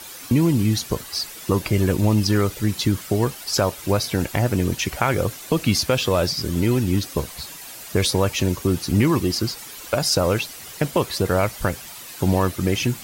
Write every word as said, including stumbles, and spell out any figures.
New and used books. Located at one oh three two four Southwestern Avenue in Chicago, Bookies specializes in new and used books. Their selection includes new releases, bestsellers, and books that are out of print. For more information,